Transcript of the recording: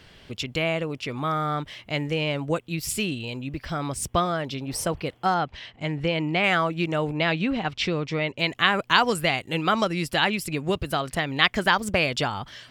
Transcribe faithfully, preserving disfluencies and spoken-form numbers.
with your dad or with your mom, and then what you see, and you become a sponge and you soak it up. And then now, you know, now you have children, and I I was that, and my mother used to, I used to get whoopings all the time, not because I was bad, y'all,